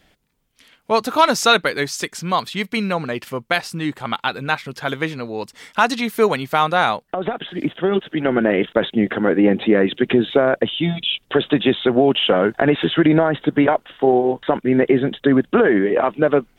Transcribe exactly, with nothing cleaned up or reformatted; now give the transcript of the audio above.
Well, to kind of celebrate those six months, you've been nominated for Best Newcomer at the National Television Awards. How did you feel when you found out? I was absolutely thrilled to be nominated for Best Newcomer at the N T As because uh, a huge, prestigious award show, and it's just really nice to be up for something that isn't to do with Blue. I've never